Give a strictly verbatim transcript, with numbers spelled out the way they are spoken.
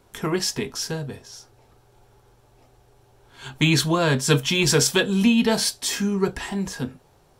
Eucharistic service. These words of Jesus that lead us to repentance